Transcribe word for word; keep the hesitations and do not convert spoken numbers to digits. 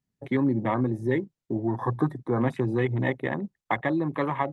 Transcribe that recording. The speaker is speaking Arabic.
يومي بيبقى عامل ازاي وخطتي بتبقى ماشيه ازاي هناك. يعني هكلم كذا حد